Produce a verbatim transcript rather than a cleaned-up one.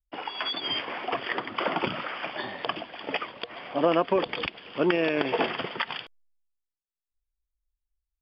Ara rapport. Anne.